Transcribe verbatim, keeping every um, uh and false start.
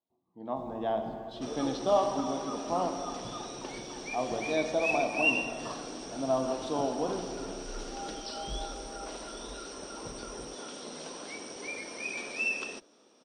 You know, and then yeah, she finished up, we went to the front. I was like, yeah, set up my appointment. And then I was like, so what is